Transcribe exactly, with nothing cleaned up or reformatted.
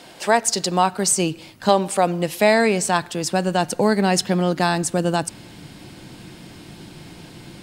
Threats to democracy come from nefarious actors, whether that's organised criminal gangs, whether that's